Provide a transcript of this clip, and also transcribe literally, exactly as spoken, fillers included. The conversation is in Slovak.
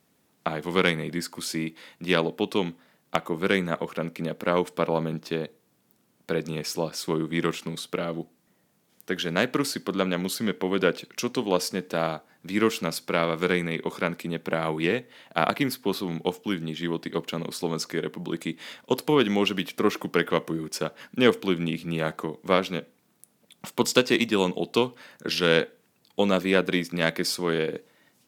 aj vo verejnej diskusii dialo potom, ako verejná ochrankyňa práv v parlamente predniesla svoju výročnú správu. Takže najprv si podľa mňa musíme povedať, čo to vlastne tá výročná správa verejnej ochrankyne práv je a akým spôsobom ovplyvní životy občanov Slovenskej republiky. Odpoveď môže byť trošku prekvapujúca, neovplyvní ich nejako. Vážne. V podstate ide len o to, že ona vyjadrí nejaké svoje